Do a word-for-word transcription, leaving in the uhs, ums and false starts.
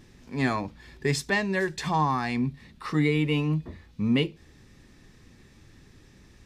you know, they spend their time creating make